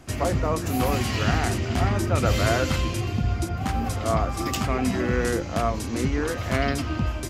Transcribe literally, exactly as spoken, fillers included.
five thousand dollars grand. Ah, that's not that bad. Uh, six hundred um, mayor and